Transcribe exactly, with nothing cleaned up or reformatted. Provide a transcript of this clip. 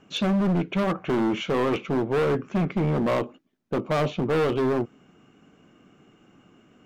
someone to talk to so as to avoid thinking about the possibility of